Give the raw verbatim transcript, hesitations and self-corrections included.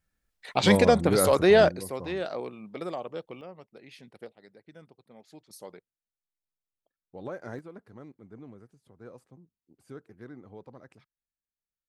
عشان كده آه، أنت في للأسف السعودية الموضوع صعب. السعودية أو البلاد العربية كلّها ما تلاقيش أنت فيها الحاجات دي، أكيد أنت كنت مبسوط في السعودية. والله أنا عايز أقول لك كمان من ضمن مميزات السعودية أصلًا، سيبك غير إن هو طبعًا أكل